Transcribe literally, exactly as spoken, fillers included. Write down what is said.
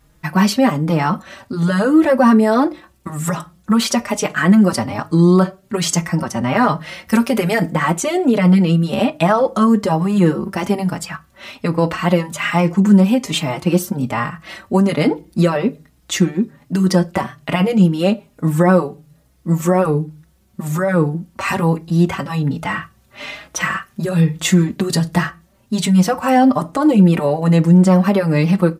라고 하시면 안 돼요. low라고 하면 r로 시작하지 않은 거잖아요. l로 시작한 거잖아요. 그렇게 되면 낮은 이라는 의미의 low가 되는 거죠. 요거 발음 잘 구분을 해 두셔야 되겠습니다. 오늘은 열, 줄, 놓졌다 라는 의미의 row, row, row 바로 이 단어입니다. 자, 열, 줄, 놓졌다. 이 중에서 과연 어떤 의미로 오늘 문장 활용을 해볼까요?